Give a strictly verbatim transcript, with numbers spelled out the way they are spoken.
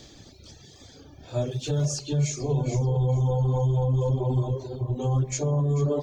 هر کس که شد ناچار